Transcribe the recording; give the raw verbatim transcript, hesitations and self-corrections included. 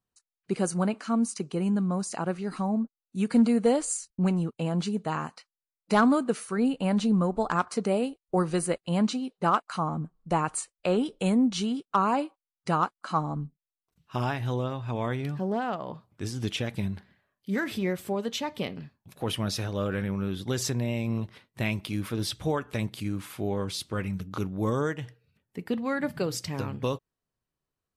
Because when it comes to getting the most out of your home, you can do this when you Angie that. Download the free Angie mobile app today or visit Angie dot com. That's A N G I dot com. Hi, hello, how are you? Hello. This is the check-in. You're here for the check-in. Of course, we want to say hello to anyone who's listening. Thank you for the support. Thank you for spreading the good word. The good word of Ghost Town. The book.